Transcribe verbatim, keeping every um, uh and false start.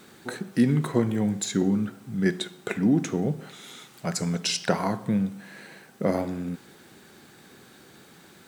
in Konjunktion mit Pluto, also mit starken ähm,